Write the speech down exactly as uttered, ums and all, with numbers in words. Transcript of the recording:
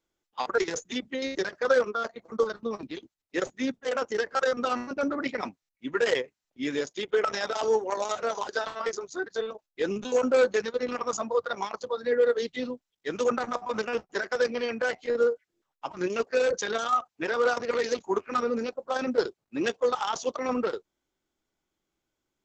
അവിടെ S D P തിരക്കഥ ഉണ്ടാക്കി കൊണ്ടുവരുന്നുവെങ്കിൽ എസ് ഡി പിയുടെ തിരക്കഥ എന്താണെന്ന് കണ്ടുപിടിക്കണം. ഇവിടെ ഈ എസ് ഡി പിയുടെ നേതാവ് വളരെ വാചാലമായി സംസാരിച്ചല്ലോ. എന്തുകൊണ്ട് ജനുവരിയിൽ നടന്ന സംഭവത്തിന് മാർച്ച് പതിനേഴ് വരെ വെയിറ്റ് ചെയ്തു? എന്തുകൊണ്ടാണ് അപ്പൊ നിങ്ങൾ തിരക്കഥ എങ്ങനെ ഉണ്ടാക്കിയത്? അപ്പൊ നിങ്ങൾക്ക് ചില നിരപരാധികളെ ഇതിൽ കൊടുക്കണമെന്ന് നിങ്ങൾക്ക് പ്ലാനുണ്ട്, നിങ്ങൾക്കുള്ള ആസൂത്രണമുണ്ട്.